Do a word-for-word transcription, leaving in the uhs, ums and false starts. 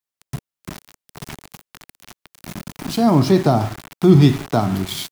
Se on sitä pyhittämistä.